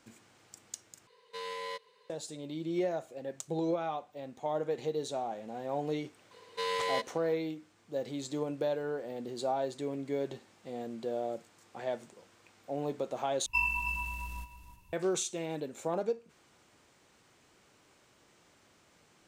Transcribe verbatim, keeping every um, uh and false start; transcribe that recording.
Testing an E D F, and it blew out, and part of it hit his eye. And I only I pray that he's doing better and his eye is doing good, and uh, I have only but the highest. Never stand in front of it.